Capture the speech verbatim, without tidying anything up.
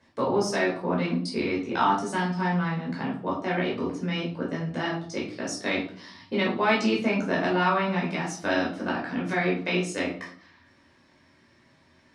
but also according to the artisan timeline and kind of what they're able to make within their particular scope. You know, why do you think that allowing, I guess, for, for that kind of very basic